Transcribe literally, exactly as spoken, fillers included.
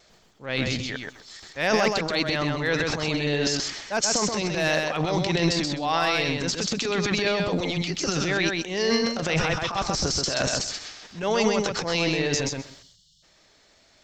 right here. Okay, I like to write down where the claim is. That's something that I won't get into why in this particular video, but when you get to the very end of a hypothesis test, knowing what the claim is and